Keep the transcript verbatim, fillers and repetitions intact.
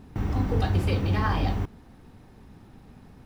ก็กูปฏิเสธไม่ได้อะ